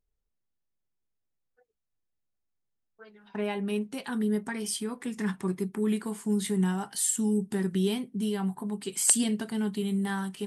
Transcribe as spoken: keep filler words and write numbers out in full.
Bueno, realmente a mí me pareció que el transporte público funcionaba súper bien, digamos como que siento que no tienen nada que